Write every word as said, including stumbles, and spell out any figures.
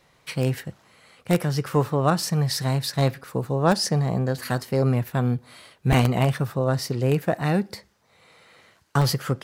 geven. Kijk, als ik voor volwassenen schrijf, schrijf ik voor volwassenen. En dat gaat veel meer van mijn eigen volwassen leven uit. Als ik voor